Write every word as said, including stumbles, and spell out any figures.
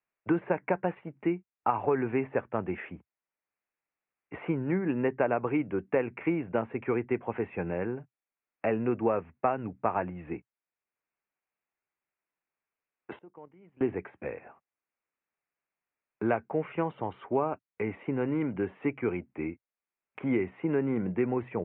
de sa capacité à relever certains défis. Si nul n'est à l'abri de telles crises d'insécurité professionnelle, elles ne doivent pas nous paralyser. Ce qu'en disent les experts. La confiance en soi est synonyme de sécurité, qui est synonyme d'émotion